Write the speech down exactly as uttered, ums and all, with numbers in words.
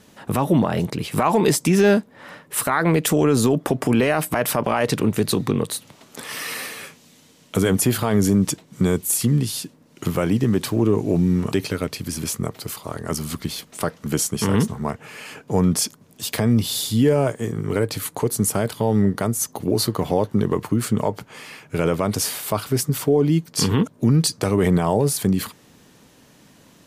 Warum eigentlich? Warum ist diese Fragenmethode so populär, weit verbreitet und wird so benutzt? Also M C-Fragen sind eine ziemlich valide Methode, um deklaratives Wissen abzufragen. Also wirklich Faktenwissen, ich sage es mhm. nochmal. Und ich kann hier in einem relativ kurzen Zeitraum ganz große Kohorten überprüfen, ob relevantes Fachwissen vorliegt. Mhm. Und darüber hinaus, wenn die